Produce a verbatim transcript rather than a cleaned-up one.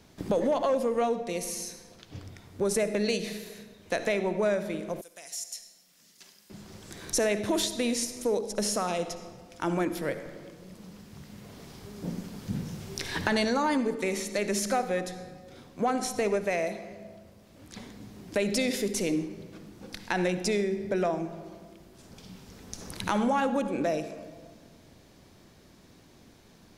But what overrode this was their belief that they were worthy of the best. So they pushed these thoughts aside and went for it. And in line with this, they discovered, once they were there, they do fit in and they do belong. And why wouldn't they?